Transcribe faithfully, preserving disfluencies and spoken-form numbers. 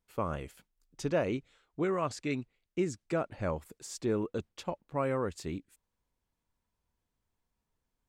five. Today, we're asking, is gut health still a top priority?